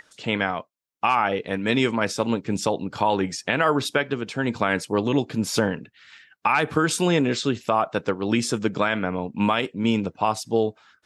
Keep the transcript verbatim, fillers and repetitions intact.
came out, I and many of my settlement consultant colleagues and our respective attorney clients were a little concerned. I personally initially thought that the release of the Glam memo might mean the possible